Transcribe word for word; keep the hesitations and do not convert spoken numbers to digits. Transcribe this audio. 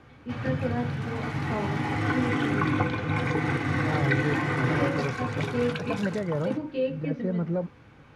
इथं थोडा देखो केक के मतलब